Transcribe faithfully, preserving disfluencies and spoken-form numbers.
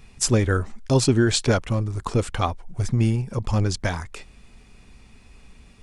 Later, Elzevir stepped onto the cliff top with me upon his back.